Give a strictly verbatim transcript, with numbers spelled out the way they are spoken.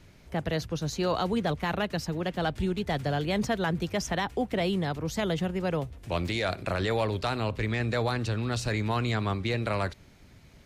que ha pres possessió avui del càrrec, assegura que la prioritat de l'Aliança Atlàntica serà Ucraïna. A Brussel·les, Jordi Baró. Bon dia. Relleu a l'OTAN, el primer en deu anys en una cerimònia amb ambient relaxat.